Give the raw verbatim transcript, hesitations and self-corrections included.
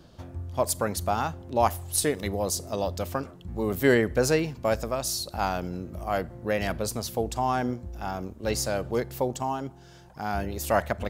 Hot Spring Spa, life certainly was a lot different. We were very busy, both of us. Um, I ran our business full time, um, Lisa worked full time. Uh, you throw a couple of